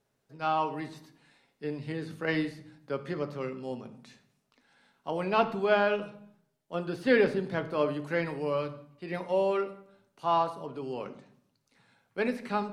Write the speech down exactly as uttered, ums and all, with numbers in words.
now reached, in his phrase, the pivotal moment. I will not dwell on the serious impact of Ukraine war hitting all parts of the world. When it comes